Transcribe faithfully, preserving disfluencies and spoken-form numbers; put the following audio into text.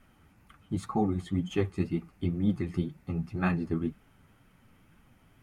His colleagues rejected it immediately and demanded a refund.